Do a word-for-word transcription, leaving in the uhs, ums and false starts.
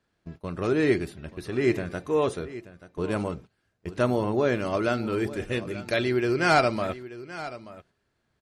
con Rodríguez, que es un especialista en estas cosas. Podríamos, estamos, bueno, hablando, ¿viste?, del calibre de un arma.